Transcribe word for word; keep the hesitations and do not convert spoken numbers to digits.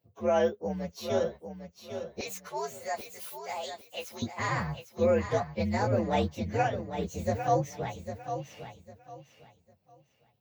grow or mature or mature. This causes us to stay as we are or adopt another way to grow, which is a false way.